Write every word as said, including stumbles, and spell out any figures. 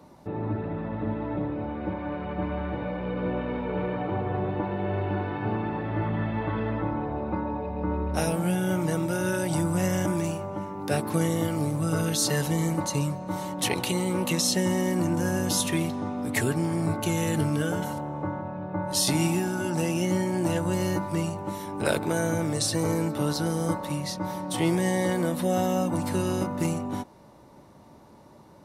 I remember you and me back when we were seventeen, drinking, kissing in the street. We couldn't get enough. See you laying there with me, like my missing puzzle piece, dreaming of what we could be.